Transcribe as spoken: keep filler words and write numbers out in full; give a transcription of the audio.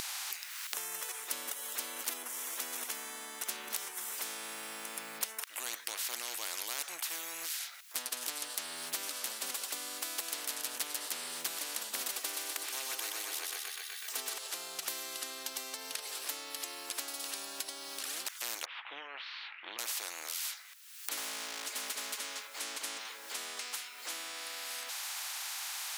Great bossa nova and Latin tunes. Holiday music. And of course, lessons.